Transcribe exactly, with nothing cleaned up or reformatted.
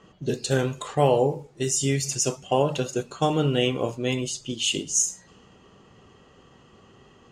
The term "crow" is used as a part of the common name of many species.